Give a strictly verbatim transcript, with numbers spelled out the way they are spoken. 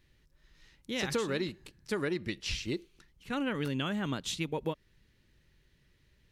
Yeah, so it's actually, already it's already a bit shit. You kind of don't really know how much. What what?